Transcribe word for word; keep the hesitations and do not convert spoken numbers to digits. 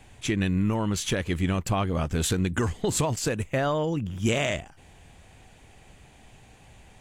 an enormous check if you don't talk about this. And the girls all said, hell yeah.